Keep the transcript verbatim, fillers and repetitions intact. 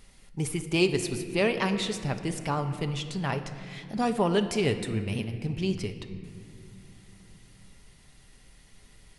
Missus Davis was very anxious to have this gown finished tonight, and I volunteered to remain and complete it.